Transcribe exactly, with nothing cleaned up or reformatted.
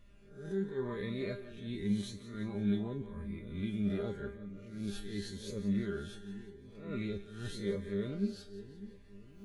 If there were any effigy in securing only one party and leaving the other, in the space of seven years, entirely at the mercy of their enemies?